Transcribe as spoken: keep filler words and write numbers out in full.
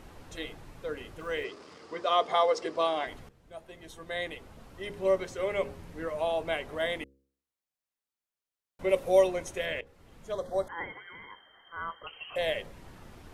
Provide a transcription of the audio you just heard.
thirty-three. With our powers combined, nothing is remaining. E pluribus unum, we are all mad granny. Open a portal instead. Teleport head.